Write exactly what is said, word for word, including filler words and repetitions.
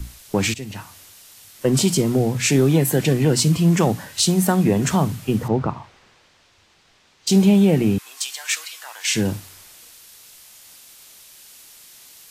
我是镇长。本期节目是由夜色镇热心听众新桑原创并投稿。今天夜里您即将收听到的是